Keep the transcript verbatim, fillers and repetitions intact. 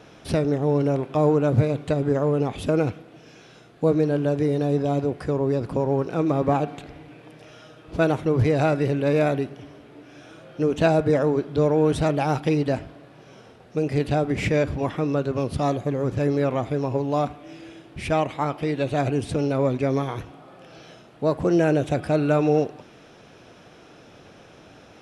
يستمعون القول فيتبعون أحسنه ومن الذين إذا ذكروا يذكرون. أما بعد، فنحن في هذه الليالي نتابع دروس العقيدة من كتاب الشيخ محمد بن صالح العثيمين رحمه الله، شرح عقيدة أهل السنة والجماعة. وكنا نتكلم